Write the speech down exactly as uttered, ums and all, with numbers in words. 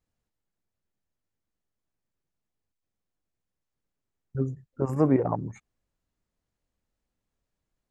Hız- hızlı bir yağmur.